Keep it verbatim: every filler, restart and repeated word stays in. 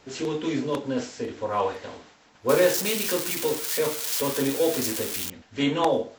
C O two is not necessary for our health. Whereas medical people have totally opposite opinion. They know